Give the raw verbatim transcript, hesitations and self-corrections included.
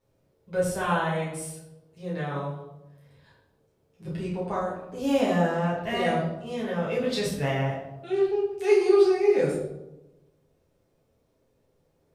Besides, you know The people part? Yeah, that, Yeah. you know, it was just that. Mhm, it usually is.